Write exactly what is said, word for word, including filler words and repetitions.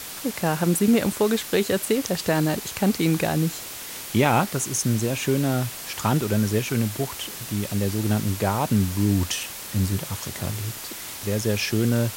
Afrika, haben Sie mir im Vorgespräch erzählt, Herr Sternert. Ich kannte ihn gar nicht. Ja, das ist ein sehr schöner Strand oder eine sehr schöne Bucht, die an der sogenannten Garden Route in Südafrika liegt. Sehr, sehr schöne